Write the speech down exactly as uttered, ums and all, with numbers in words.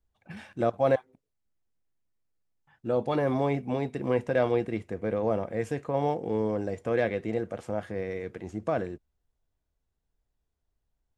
Lo pone, lo pone muy, muy, tri- una historia muy triste, pero bueno, esa es como uh, la historia que tiene el personaje principal.